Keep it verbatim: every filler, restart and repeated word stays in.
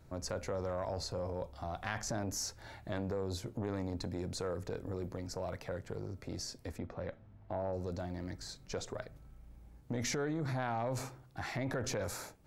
et cetera. There are also uh, accents, and those really need to be observed. It really brings a lot of character to the piece if you play all the dynamics just right. Make sure you have a handkerchief